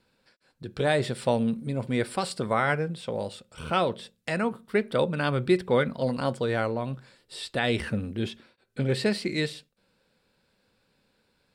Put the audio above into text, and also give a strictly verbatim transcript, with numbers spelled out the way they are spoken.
De prijzen van min of meer vaste waarden, zoals goud en ook crypto, met name bitcoin, al een aantal jaar lang stijgen. Dus een recessie is